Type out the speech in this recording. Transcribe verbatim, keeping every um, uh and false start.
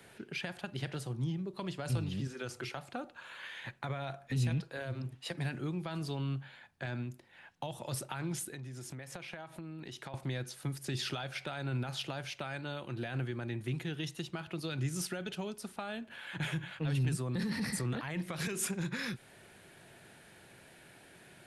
geschärft hat. Ich habe das auch nie hinbekommen. Ich weiß auch mhm. nicht, wie sie das geschafft hat. Aber mhm. ich hatte, ähm, ich habe mir dann irgendwann so ein, ähm, auch aus Angst in dieses Messerschärfen, ich kaufe mir jetzt fünfzig Schleifsteine, Nassschleifsteine und lerne, wie man den Winkel richtig macht und so, in dieses Rabbit Hole zu fallen, mhm. habe ich mir so ein, so ein einfaches